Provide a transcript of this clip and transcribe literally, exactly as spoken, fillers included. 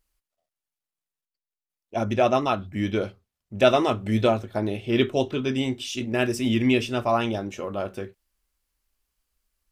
Ya bir de adamlar büyüdü. Bir de adamlar büyüdü artık. Hani Harry Potter dediğin kişi neredeyse yirmi yaşına falan gelmiş orada artık.